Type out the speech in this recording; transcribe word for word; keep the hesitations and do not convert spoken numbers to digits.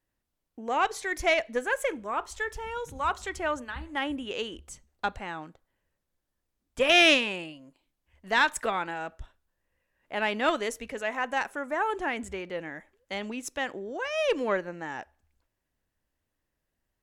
Lobster tail. Does that say lobster tails? Lobster tails nine ninety-eight a pound. Dang. That's gone up. And I know this because I had that for Valentine's Day dinner. And we spent way more than that.